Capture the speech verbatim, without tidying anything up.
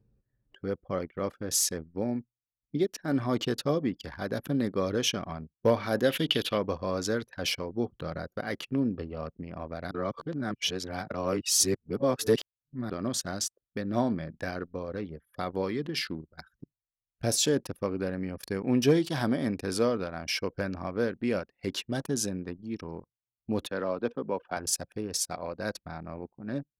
توی پاراگراف سوم میگه تنها کتابی که هدف نگارش آن با هدف کتاب حاضر تشابه دارد و اکنون به یاد می آورد راخ نمشز رای زب باسته مدانوس است به نام درباره فواید شوربختی. پس چه اتفاقی داره میفته؟ اونجایی که همه انتظار دارن شوپنهاور بیاد حکمت زندگی رو مترادف با فلسفه سعادت معنا بکنه،